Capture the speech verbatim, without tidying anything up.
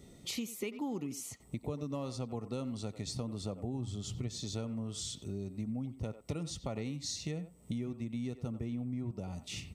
T Seguros. E quando nós abordamos a questão dos abusos, precisamos uh, de muita transparência e eu diria também humildade.